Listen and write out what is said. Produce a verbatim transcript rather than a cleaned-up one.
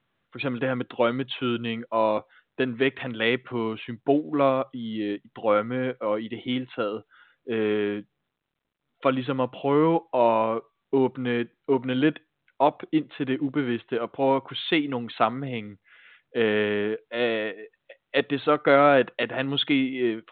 for eksempel det her med drømmetydning, og den vægt, han lagde på symboler i, i drømme, og i det hele taget, øh, for ligesom at prøve at åbne, åbne lidt op ind til det ubevidste, og prøve at kunne se nogle sammenhænge, øh, at det så gør, at, at han måske øh,